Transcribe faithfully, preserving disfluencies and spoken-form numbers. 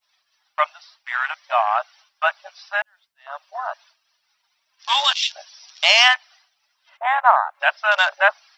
from the Spirit of God, but considers them what? Foolishness. And cannot. That's, a, that's